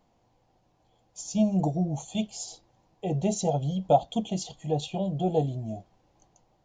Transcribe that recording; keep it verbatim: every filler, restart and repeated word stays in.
Singhu Fix est desservie par toutes les circulations de la ligne.